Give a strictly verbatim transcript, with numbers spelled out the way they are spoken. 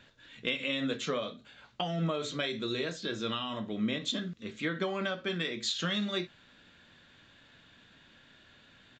in the truck. Almost made the list as an honorable mention. If you're going up into extremely